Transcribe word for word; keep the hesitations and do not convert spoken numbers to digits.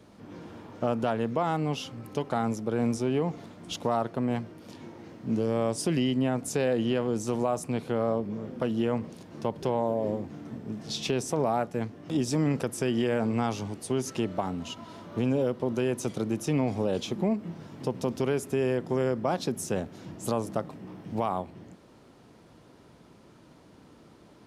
Далі банош, токан з бринзою, шкварками, соління, це є з власних паїв, тобто ще салати. Ізюминка – це є наш гуцульський банош. Він подається традиційно у глечику, тобто туристи, коли бачать це, зразу так вау.